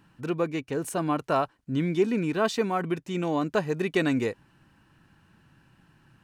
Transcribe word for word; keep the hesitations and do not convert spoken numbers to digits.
ಅದ್ರ್ ಬಗ್ಗೆ ಕೆಲ್ಸ ಮಾಡ್ತಾ ನಿಮ್ಗೆಲ್ಲಿ ನಿರಾಶೆ ಮಾಡ್ಬಿಡ್ತೀನೋ ಅಂತ ಹೆದ್ರಿಕೆ ನಂಗೆ.